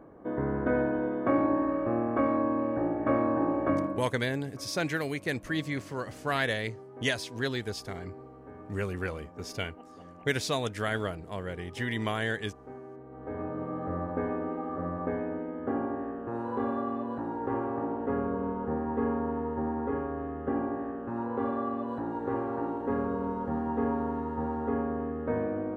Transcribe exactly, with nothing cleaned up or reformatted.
Welcome in. It's a Sun Journal Weekend preview for a Friday. Yes, really this time. Really, really this time. We had a solid dry run already. Judy Meyer is...